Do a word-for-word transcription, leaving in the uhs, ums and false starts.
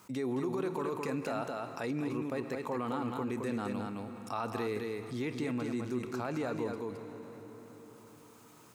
ಗೆ ಉಡುಗೊರೆ ಕೊಡೋಕೆ ಅಂತ ಐನೂರು ರೂಪಾಯಿ ತೆಕ್ಕೊಳ್ಳೋಣ ಅನ್ಕೊಂಡಿದ್ದೆ ನಾನು. ಆದ್ರೆ ಎ ಟಿ ಎಂ ಅಲ್ಲಿ ದುಡ್ಡು ಖಾಲಿ ಆಗೋ